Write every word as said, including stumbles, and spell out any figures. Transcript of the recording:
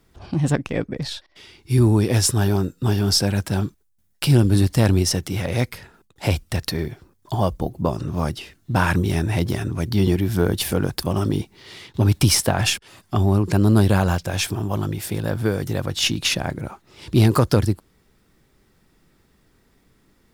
Ez a kérdés. Jó, ezt nagyon, nagyon szeretem. Különböző természeti helyek, hegytető, Alpokban, vagy bármilyen hegyen, vagy gyönyörű völgy fölött valami, valami tisztás, ahol utána nagy rálátás van valamiféle völgyre, vagy síkságra. Milyen katartik